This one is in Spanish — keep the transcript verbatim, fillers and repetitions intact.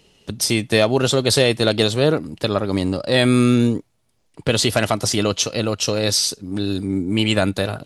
Si te aburres o lo que sea y te la quieres ver, te la recomiendo. Em, pero sí, Final Fantasy el ocho, el ocho es l- mi vida entera.